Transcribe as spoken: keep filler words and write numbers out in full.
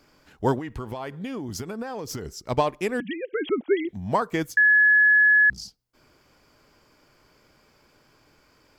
where we provide news and analysis about energy efficiency, markets,